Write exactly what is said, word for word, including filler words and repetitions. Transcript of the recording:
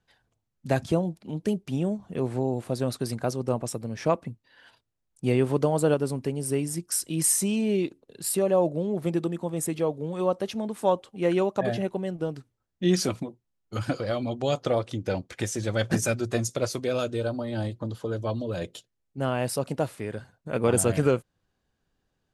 Daqui a um, um tempinho eu vou fazer umas coisas em casa, vou dar uma passada no shopping. E aí eu vou dar umas olhadas no tênis ASICS. E se, se olhar algum, o vendedor me convencer de algum, eu até te mando foto. E aí eu acabo te É, recomendando. isso. É uma boa troca, então, porque você já vai precisar do tênis para subir a ladeira amanhã aí quando for levar o moleque. Não, é só quinta-feira. Agora é Ah, só é. quinta